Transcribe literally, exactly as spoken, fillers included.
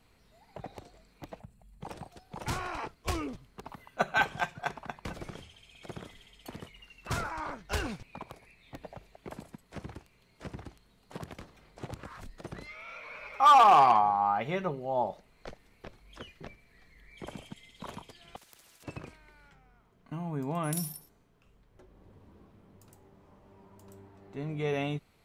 Ah, I hit a wall. Oh, we won. Didn't get any.